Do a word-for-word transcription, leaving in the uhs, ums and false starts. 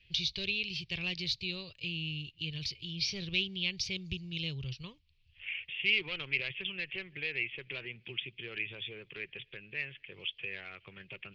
consistori licitarà la gestió i, i en el i servei n'hi ha cent vint mil euros, no? Sí, bueno, mira, este és un exemple d'aquest pla d'impuls i priorització de projectes pendents que vostè ha comentat